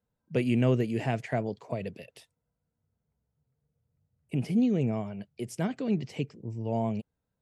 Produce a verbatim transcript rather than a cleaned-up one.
but you know that you have traveled quite a bit. Continuing on, it's not going to take long